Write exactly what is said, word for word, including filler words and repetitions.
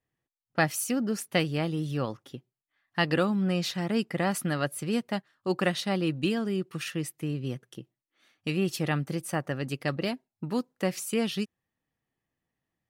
Повсюду стояли елки. Огромные шары красного цвета украшали белые пушистые ветки. Вечером тридцатого декабря будто все жители